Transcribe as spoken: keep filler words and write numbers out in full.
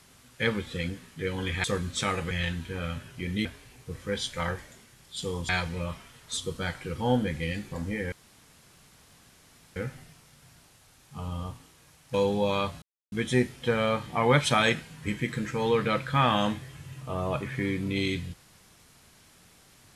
everything. They only have certain startup and uh, you need a fresh start. So have uh, let's go back to the home again from here. Uh, so uh, visit uh, our website p p controller dot com uh, if you need